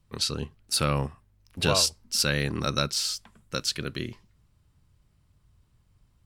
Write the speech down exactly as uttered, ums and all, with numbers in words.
honestly. So just wow. saying that that's that's going to be